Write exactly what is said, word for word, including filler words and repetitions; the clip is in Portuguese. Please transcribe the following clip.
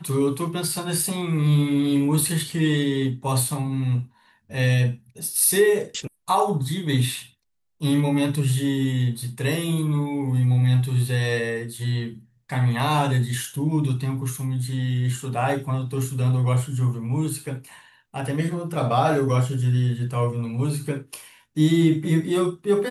Eu tô pensando assim em músicas que possam é, ser audíveis em momentos de, de treino, em momentos é, de caminhada, de estudo. Eu tenho o costume de estudar e quando eu estou estudando eu gosto de ouvir música. Até mesmo no trabalho eu gosto de estar ouvindo música. E, e, e eu, eu